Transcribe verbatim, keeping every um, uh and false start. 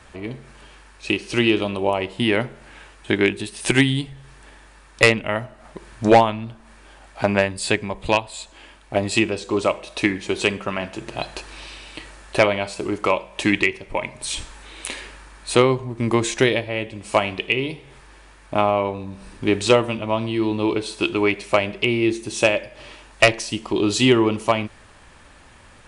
See, three is on the Y here, so we go just three, enter, one, and then sigma plus, and you see this goes up to two, so it's incremented that, telling us that we've got two data points. So we can go straight ahead and find A. Um, the observant among you will notice that the way to find A is to set x equal to zero and find